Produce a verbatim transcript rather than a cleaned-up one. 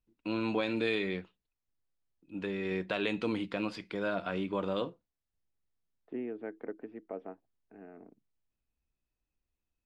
un buen de, de talento mexicano se queda ahí guardado. Sí, o sea, creo que sí pasa. Ah,